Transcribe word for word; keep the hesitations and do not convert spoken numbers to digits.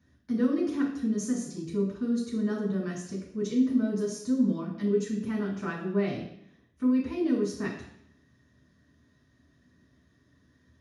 and only kept through necessity to oppose to another domestic, which incommodes us still more, and which we cannot drive away, for we pay no respect